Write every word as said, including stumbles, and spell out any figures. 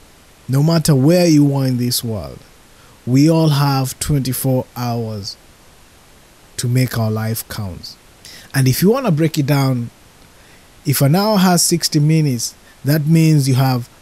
No matter where you are in this world, we all have twenty-four hours to make our life count. And if you want to break it down, if an hour has sixty minutes, that means you have